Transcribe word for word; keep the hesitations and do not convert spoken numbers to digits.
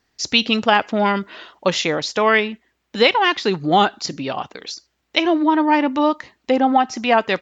speaking platform or share a story, but they don't actually want to be authors. They don't want to write a book. They don't want to be out there